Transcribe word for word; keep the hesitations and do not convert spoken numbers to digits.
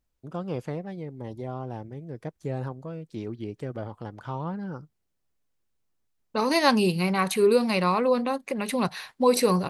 Cũng có nghề phép á, nhưng mà do là mấy người cấp trên không có chịu duyệt cho bài hoặc làm khó đó. Đó thế là nghỉ ngày nào trừ lương ngày đó luôn đó. Cái- nói chung là môi trường dạo